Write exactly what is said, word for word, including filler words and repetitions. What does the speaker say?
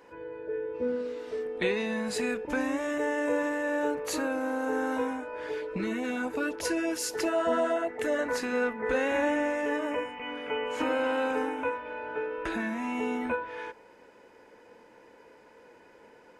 Is it better never to start than to bear the pain?